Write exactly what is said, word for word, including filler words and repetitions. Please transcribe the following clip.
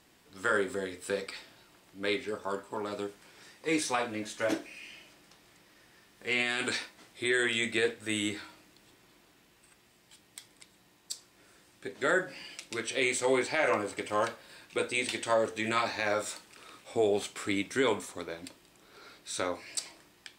very, very thick, major hardcore leather, Ace Lightning strap. And here you get the pick guard, which Ace always had on his guitar, but these guitars do not have holes pre-drilled for them. So